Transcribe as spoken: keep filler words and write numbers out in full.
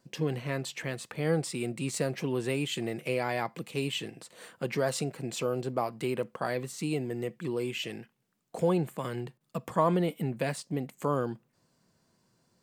to enhance transparency and decentralization in A I applications, addressing concerns about data privacy and manipulation. CoinFund, a prominent investment firm,